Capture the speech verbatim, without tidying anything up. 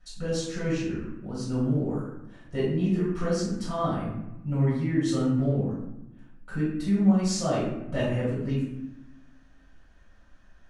His best treasure was no more, that neither present time nor years unborn could to my sight that heavenly